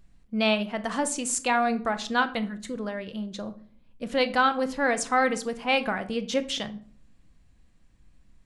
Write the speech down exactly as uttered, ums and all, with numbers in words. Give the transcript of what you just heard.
Nay, had the hussey's scouring brush not been her tutelary angel, if it had gone with her as hard as with Hagar, the Egyptian.